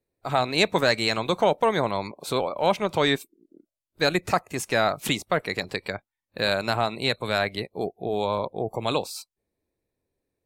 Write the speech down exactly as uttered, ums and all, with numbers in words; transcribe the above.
han är på väg igenom, då kapar de ju honom. Så Arsenal tar ju väldigt taktiska frisparkar kan jag tycka, eh, när han är på väg att och, och komma loss.